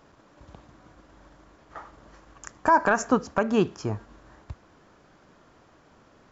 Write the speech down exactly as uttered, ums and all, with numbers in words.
как растут спагетти